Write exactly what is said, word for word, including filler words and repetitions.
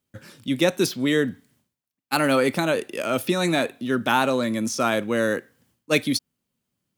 you get this weird, I don't know, it kind of a feeling that you're battling inside where, like you